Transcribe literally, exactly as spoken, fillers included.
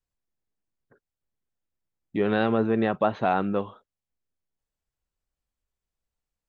Yo nada más venía pasando.